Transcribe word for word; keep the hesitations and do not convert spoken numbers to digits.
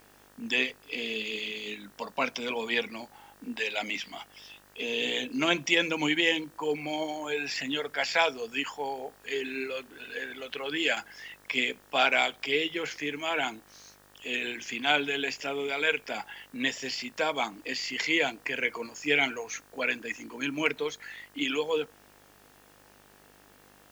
de, eh, por parte del gobierno de la misma. Eh, no entiendo muy bien cómo el señor Casado dijo el, el otro día que para que ellos firmaran el final del estado de alerta necesitaban, exigían que reconocieran los cuarenta y cinco mil muertos y luego de